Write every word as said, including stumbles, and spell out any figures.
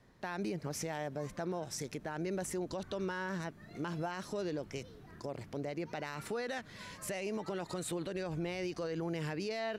También, o sea, estamos, o sea, que también va a ser un costo más, más bajo de lo que correspondería para afuera. Seguimos con los consultorios médicos de lunes a viernes.